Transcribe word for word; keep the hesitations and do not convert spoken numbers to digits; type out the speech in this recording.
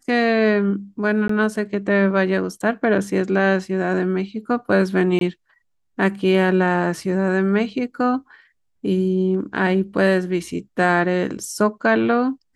Que, bueno, no sé qué te vaya a gustar, pero si es la Ciudad de México, puedes venir aquí a la Ciudad de México y ahí puedes visitar el Zócalo